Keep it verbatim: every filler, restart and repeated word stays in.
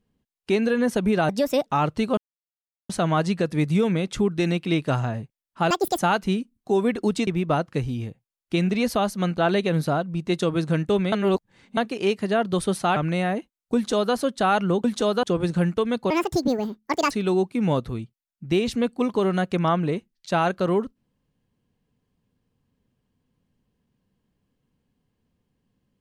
केंद्र ने सभी राज्यों से आर्थिक और सामाजिक गतिविधियों में छूट देने के लिए कहा है। हालांकि साथ ही कोविड उचित भी बात कही है। केंद्रीय स्वास्थ्य मंत्रालय के अनुसार बीते चौबीस घंटों में यहाँ के एक हजार दो सौ साठ सामने आए। कुल चौदह सौ चार लोग कुल चौदह चौबीस घंटों में कोरोना से ठीक भी हुए हैं और तिरासी लोगों की मौत हुई। देश में कुल कोरोना के मामले चार करोड़